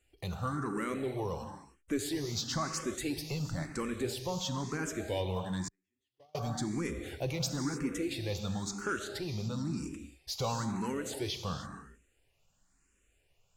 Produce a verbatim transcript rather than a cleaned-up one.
and heard around the world. The series charts the tape's impact on a dysfunctional basketball organization striving to win against their reputation as the most cursed team in the league. Starring Lawrence Fishburne.